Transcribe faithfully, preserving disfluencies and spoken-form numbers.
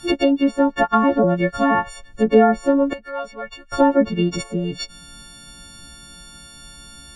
You think yourself the idol of your class, but there are some of the girls who are too clever to be deceived.